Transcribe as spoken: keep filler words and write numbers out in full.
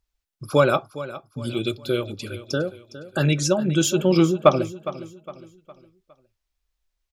Voilà, dit le docteur au directeur, un exemple de ce dont je vous parlais.